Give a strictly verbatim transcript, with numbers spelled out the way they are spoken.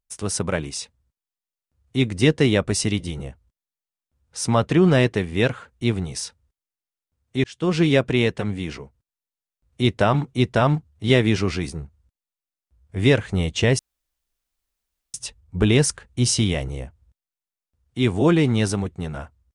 собрались. И где-то я посередине. Смотрю на это вверх и вниз. И что же я при этом вижу? И там, и там я вижу жизнь. Верхняя часть — блеск и сияние. И воля не замутнена.